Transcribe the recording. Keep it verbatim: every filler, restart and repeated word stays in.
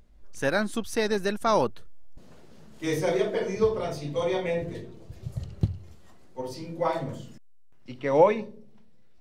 serán subsedes del FAOT. Que se había perdido transitoriamente por cinco años y que hoy